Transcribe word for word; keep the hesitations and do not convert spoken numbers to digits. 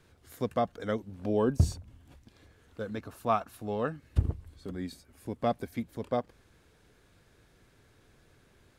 flip up and out boards that make a flat floor. So these flip up, the feet flip up.